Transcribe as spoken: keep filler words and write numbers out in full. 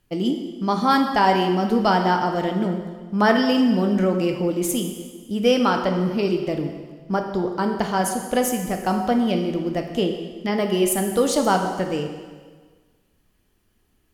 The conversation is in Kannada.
ಮಹಾನ್ ತಾರೆ ಮಧುಬಾಲಾ ಅವರನ್ನು ಮರ್ಲಿನ್ ಮೊನ್ರೋಗೆ ಹೋಲಿಸಿ ಇದೇ ಮಾತನ್ನು ಹೇಳಿದ್ದರು ಮತ್ತು ಅಂತಹ ಸುಪ್ರಸಿದ್ಧ ಕಂಪನಿಯಲ್ಲಿರುವುದಕ್ಕೆ ನನಗೆ ಸಂತೋಷವಾಗುತ್ತದೆ.